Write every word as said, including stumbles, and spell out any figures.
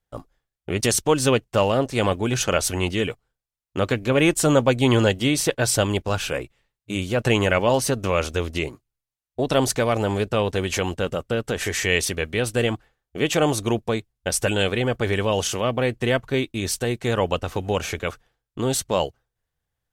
Ведь использовать талант я могу лишь раз в неделю. Но, как говорится, на богиню надейся, а сам не плашай. И я тренировался дважды в день. Утром с коварным Витаутовичем тет-а-тет, ощущая себя бездарем, вечером с группой, остальное время повелевал шваброй, тряпкой и стайкой роботов-уборщиков. Ну и спал.